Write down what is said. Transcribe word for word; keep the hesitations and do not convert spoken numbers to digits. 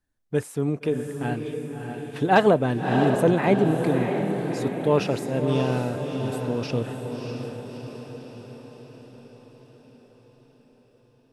بس ممكن أقل. في الأغلب أقل، يعني الإنسان العادي ممكن ستاشر ثانية، خمستاشر.